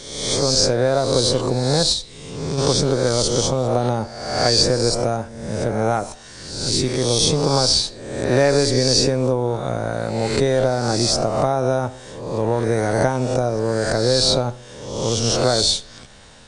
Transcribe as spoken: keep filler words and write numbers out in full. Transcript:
son severas, pueden ser comunes, es posible que las personas van a padecer de esta enfermedad. Así que los síntomas leves vienen siendo eh, moquera, nariz tapada, dolor de garganta, dolor de cabeza, dolores musculares.